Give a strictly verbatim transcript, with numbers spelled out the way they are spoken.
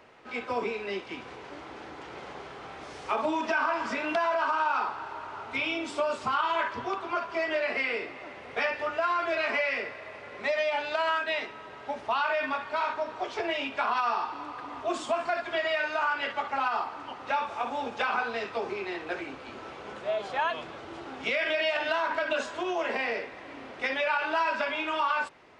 की तौहीन नहीं की। अबू जहल जिंदा रहा, तीन सौ साठ बुत मक्के में रहे, बैतुल्लाह में रहे, मेरे अल्लाह ने कुफारे मक्का को कुछ नहीं कहा। उस वक्त मेरे अल्लाह ने पकड़ा जब अबू जहल ने तौहीन नबी की। ये मेरे अल्लाह का दस्तूर है कि मेरा अल्लाह जमीनों आसमान